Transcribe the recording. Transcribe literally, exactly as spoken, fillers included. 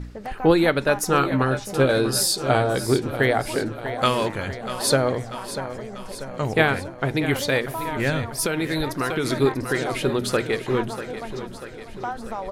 Well, yeah, but that's not marked as uh, gluten-free option. Oh, okay. So, so, so oh, yeah, okay. I think you're safe. Yeah. So anything that's marked as a gluten-free option looks like it would.